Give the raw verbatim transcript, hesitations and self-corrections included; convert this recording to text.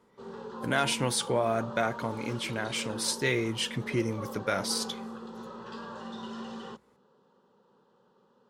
The national squad back on the international stage competing with the best.